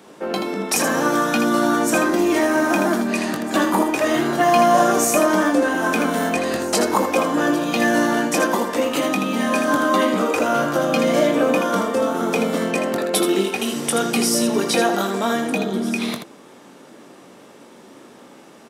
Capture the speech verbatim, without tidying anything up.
Kisiwa cha amani.